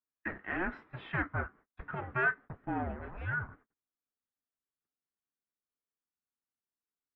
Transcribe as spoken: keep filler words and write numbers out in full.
and asked the shepherd to come back the following year.